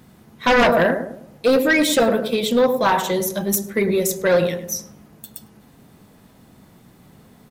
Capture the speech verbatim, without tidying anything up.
However, Avery showed occasional flashes of his previous brilliance.